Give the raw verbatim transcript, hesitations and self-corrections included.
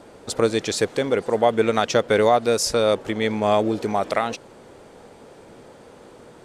unsprezece septembrie, probabil în acea perioadă, să primim ultima tranșă.